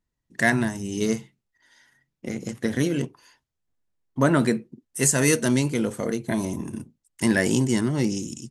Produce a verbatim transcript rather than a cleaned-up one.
canas y es, es- es terrible. Bueno, que he sabido también que lo fabrican en, en la India, ¿no? Y,